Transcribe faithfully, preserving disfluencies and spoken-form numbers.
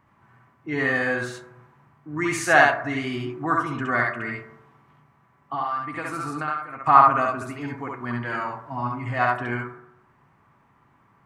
is reset the working directory. Uh, because this is not going to pop it up as the input window, um, you have to